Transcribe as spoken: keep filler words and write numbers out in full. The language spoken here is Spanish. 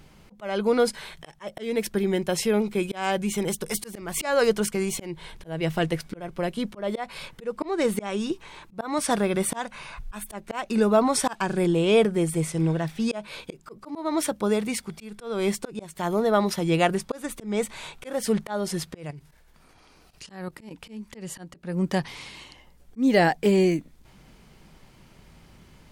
Para algunos hay una experimentación que ya dicen esto, esto es demasiado, hay otros que dicen todavía falta explorar por aquí, por allá, pero cómo desde ahí vamos a regresar hasta acá y lo vamos a, a releer desde escenografía, cómo vamos a poder discutir todo esto y hasta dónde vamos a llegar después de este mes, qué resultados esperan. Claro, qué, qué interesante pregunta. Mira, eh,